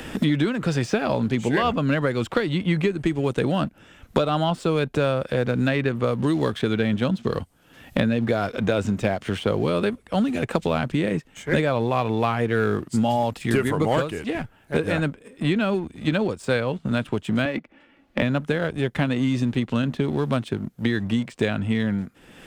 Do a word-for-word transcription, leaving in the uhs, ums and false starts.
You're doing it because they sell and people sure. love them and everybody goes crazy. You, you give the people what they want. But I'm also at uh, at a Native uh, Brew Works the other day in Jonesboro, and they've got a dozen taps or so. Well, they've only got a couple of I P As. Sure. They got a lot of lighter, maltier. Different beer market. Yeah. yeah. And, and you know you know what sells, and that's what you make. And up there, they're kind of easing people into it. We're a bunch of beer geeks down here, and